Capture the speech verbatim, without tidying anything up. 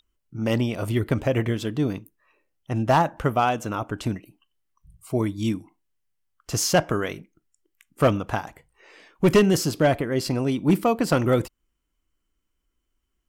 many of your competitors are doing. And that provides an opportunity for you to separate from the pack. Within This Is Bracket Racing Elite, we focus on growth